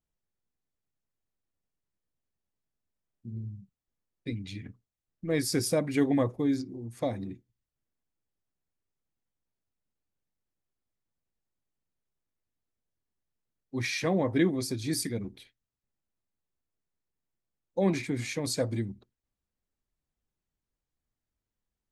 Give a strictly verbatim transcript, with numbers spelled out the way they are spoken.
Hum, entendi. Mas você sabe de alguma coisa? Fale. O chão abriu, você disse, garoto? Onde que o chão se abriu?